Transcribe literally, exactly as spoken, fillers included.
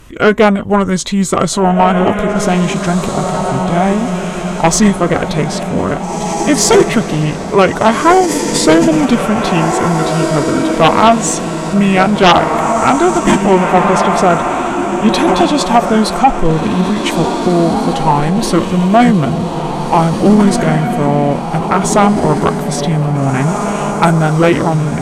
again, one of those teas that I saw online, a lot of people saying you should drink it like every day. I'll see if I get a taste for it. It's so tricky, like, I have so many different teas in the tea cupboard, but as me and Jack, and other people on the podcast have said, you tend to just have those couple that you reach for all the time. So at the moment, I'm always going for an Assam or a breakfast tea in the morning, and then later on